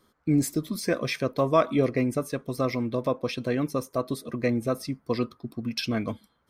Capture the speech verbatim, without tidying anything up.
Instytucja oświatowa i organizacja pozarządowa posiadająca status organizacji pożytku publicznego